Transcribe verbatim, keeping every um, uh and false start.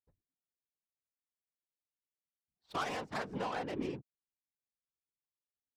Science has no enemy.